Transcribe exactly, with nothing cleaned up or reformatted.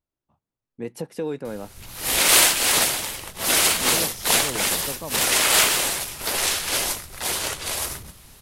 めちゃくちゃ多いと思います。